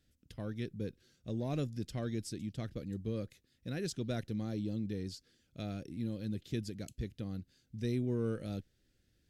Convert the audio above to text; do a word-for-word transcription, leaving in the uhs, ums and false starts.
target, but a lot of the targets that you talked about in your book, and I just go back to my young days, uh, you know, and the kids that got picked on, they were uh,